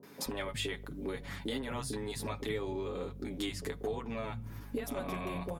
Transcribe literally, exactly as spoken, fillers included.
У меня вообще как бы... Я ни разу не смотрел гейское порно. Я смотрю гей-порно.